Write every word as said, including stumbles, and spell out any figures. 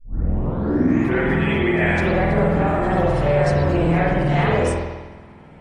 Director of Governmental Affairs with the American Families.